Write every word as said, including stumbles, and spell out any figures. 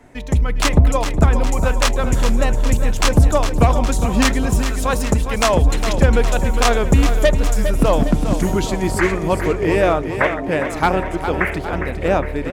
Nicht durch mein Kickloch. Deine Mutter denkt an mich und nennt mich den Spritzkopf. Warum bist du hier gelistet? Das weiß ich nicht genau. Ich stell mir grad die Frage, wie fett ist diese Sau? Du bist nicht so ein Hot voll Air, Hotpants. Harald Glückler ruft dich an, denn er will dich